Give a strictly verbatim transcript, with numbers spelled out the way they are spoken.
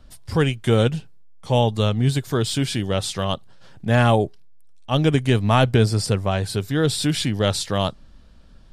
pretty good called uh, Music for a Sushi Restaurant. Now, I'm going to give my business advice. If you're a sushi restaurant,